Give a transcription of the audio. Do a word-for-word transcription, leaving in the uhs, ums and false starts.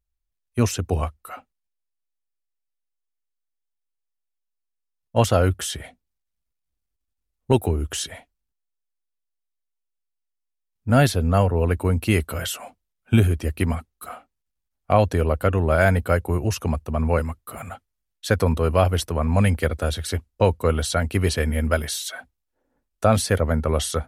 Jussi Puhakka. Osa yksi. Luku yksi. Naisen nauru oli kuin kiekaisu, lyhyt ja kimakka. Autiolla kadulla ääni kaikui uskomattoman voimakkaana. Se tuntui vahvistuvan moninkertaiseksi poukkoillessaan kiviseinien välissä. Tanssiravintolassa